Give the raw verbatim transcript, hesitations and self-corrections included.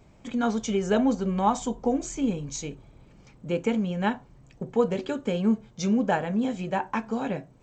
que nós utilizamos do nosso consciente determina o poder que eu tenho de mudar a minha vida agora.